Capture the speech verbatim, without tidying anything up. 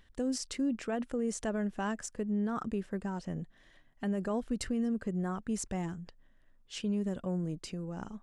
Those two dreadfully stubborn facts could not be forgotten, and the gulf between them could not be spanned. She knew that only too well.